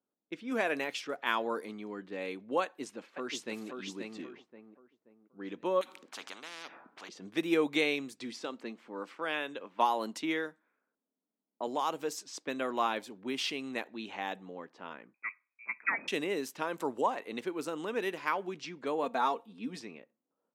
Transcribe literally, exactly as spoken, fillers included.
If you had an extra hour in your day, what is the first thing that you would do? Read a book, take a nap, play some video games, do something for a friend, volunteer. A lot of us spend our lives wishing that we had more time. The question is, time for what? And if it was unlimited, how would you go about using it?